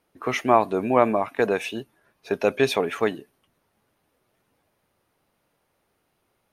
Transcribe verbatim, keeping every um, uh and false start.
Le cauchemar de Mouammar Kadhafi s'est tapé sur les foyers.